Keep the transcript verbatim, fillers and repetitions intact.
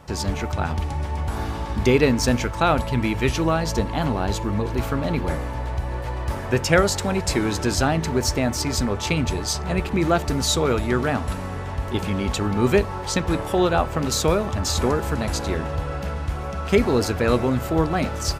to Zentra Cloud. Data in Zentra Cloud can be visualized and analyzed remotely from anywhere. The Terros twenty-two is designed to withstand seasonal changes, and it can be left in the soil year-round. If you need to remove it, simply pull it out from the soil and store it for next year. Cable is available in four lengths,